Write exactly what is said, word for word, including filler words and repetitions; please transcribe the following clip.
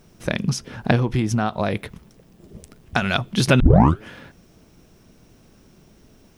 things. I hope he's not like, I don't know, just a